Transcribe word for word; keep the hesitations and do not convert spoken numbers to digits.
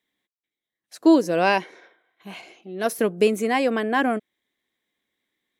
Scusalo, eh. eh il nostro benzinaio Mannaro